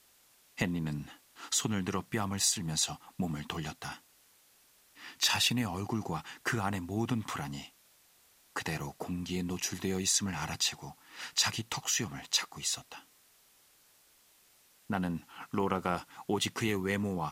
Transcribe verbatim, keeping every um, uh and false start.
헨리는 손을 들어 뺨을 쓸면서 몸을 돌렸다. 자신의 얼굴과 그 안의 모든 불안이 그대로 공기에 노출되어 있음을 알아채고 자기 턱수염을 찾고 있었다. 나는 로라가 오직 그의 외모와